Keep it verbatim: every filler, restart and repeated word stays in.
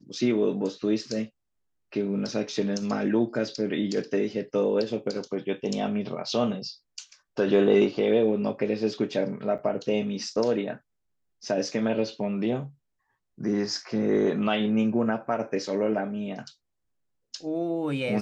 sí, vos, vos tuviste que unas acciones malucas, pero y yo te dije todo eso, pero pues yo tenía mis razones. Entonces yo le dije, ve, vos no querés escuchar la parte de mi historia. ¿Sabes qué me respondió? Dice que no hay ninguna parte, solo la mía. Uy, eso